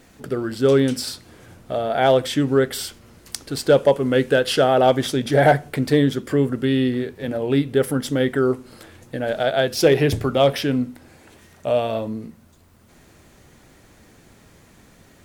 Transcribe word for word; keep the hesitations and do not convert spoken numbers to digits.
The resilience, uh, Alex Schubricks to step up and make that shot. Obviously, Jack continues to prove to be an elite difference maker, and I, I'd say his production um,